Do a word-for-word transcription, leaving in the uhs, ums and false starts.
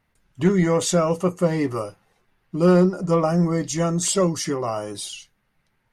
Do yourself a favor: learn the language and socialize.